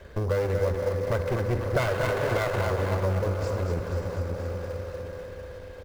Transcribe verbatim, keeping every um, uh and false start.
Magari qualche dettaglio, la non